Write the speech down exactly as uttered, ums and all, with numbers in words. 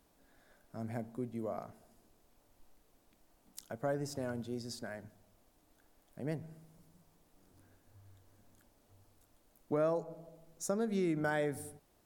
um, how good you are. I pray this now in Jesus' name. Amen. Well, some of you may have